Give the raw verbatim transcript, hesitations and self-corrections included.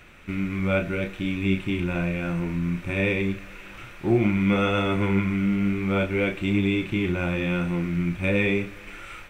Vadrakili Kilaya Hum Pe Om Hum Vadrakili Kilaya Hum Pe